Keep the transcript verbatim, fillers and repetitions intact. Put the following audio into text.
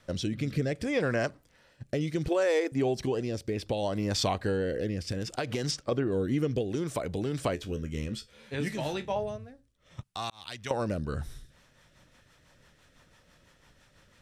So you can connect to the internet and you can play the old school N E S baseball, N E S soccer, N E S tennis against other, or even balloon fight. Balloon fights win the games. Is you can, volleyball on there? Uh, I don't remember.